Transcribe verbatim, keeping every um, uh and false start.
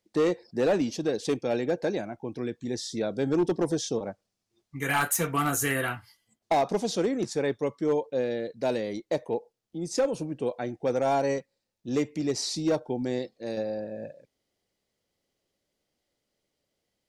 della LICE, sempre la Lega Italiana contro l'epilessia. Benvenuto professore. Grazie, buonasera. Ah, professore, io inizierei proprio eh, da lei. Ecco, iniziamo subito a inquadrare l'epilessia come... Eh,